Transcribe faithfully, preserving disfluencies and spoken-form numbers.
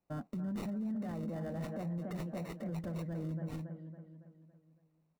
Non sabien gaire de les tècniques textes del veïns.